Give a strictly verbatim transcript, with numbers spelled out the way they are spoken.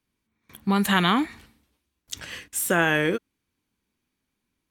Montana. So